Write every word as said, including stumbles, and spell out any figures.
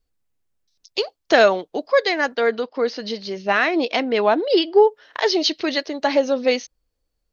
Então, o coordenador do curso de design é meu amigo. A gente podia tentar resolver isso.